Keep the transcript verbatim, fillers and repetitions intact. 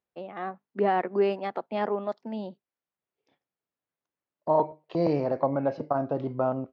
Ya, biar gue nyatetnya runut nih. Oke, rekomendasi pantai di Bang